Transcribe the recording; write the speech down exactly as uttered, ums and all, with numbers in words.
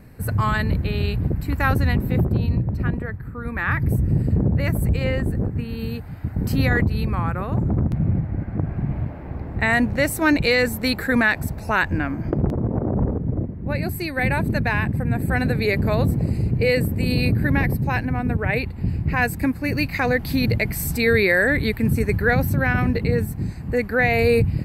On a two thousand fifteen Tundra Crew Max. This is the T R D model, and this one is the Crew Max Platinum. What you'll see right off the bat from the front of the vehicles is the Crew Max Platinum on the right has completely color keyed exterior. You can see the grille surround is the gray,